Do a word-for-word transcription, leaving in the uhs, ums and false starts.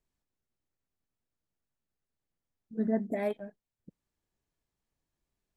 بجد ايوه.